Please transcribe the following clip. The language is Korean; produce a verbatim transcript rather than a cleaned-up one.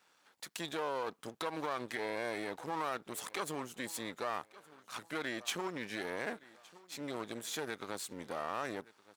특히 저 독감과 함께 예, 코로나 또 섞여서 올 수도 있으니까 각별히 체온 유지에 신경을 좀 쓰셔야 될 것 같습니다. 예,